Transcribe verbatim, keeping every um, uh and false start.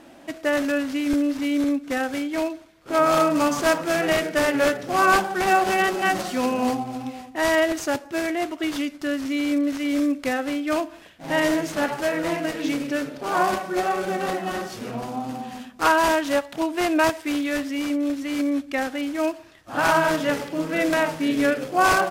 Zim, zim, carillon, comment s'appelait-elle? Trois fleurs de la nation. Elle s'appelait Brigitte, zim, zim, carillon. Elle s'appelait Brigitte, trois fleurs de la nation. Ah, j'ai retrouvé ma fille, zim, zim, carillon. Ah, j'ai retrouvé ma fille, trois